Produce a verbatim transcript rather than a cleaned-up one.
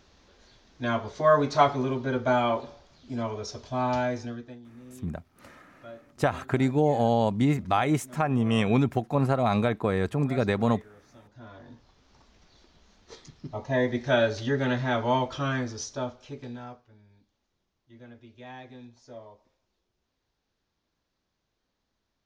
Now, before we talk a little bit about, you know, the supplies and everything you need. 자, 그리고 어, 미, 마이스타님이 오늘 복권 사러 안 갈 거예요. 쫑디가 내 번호. Okay, because you're gonna have all kinds of stuff kicking up, and you're gonna be gagging. So.